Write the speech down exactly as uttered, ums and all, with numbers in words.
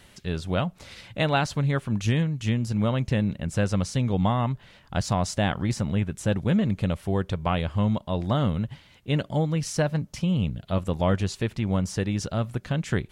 as well. And last one here from June. June's in Wilmington and says, I'm a single mom. I saw a stat recently that said women can afford to buy a home alone in only seventeen of the largest fifty-one cities of the country.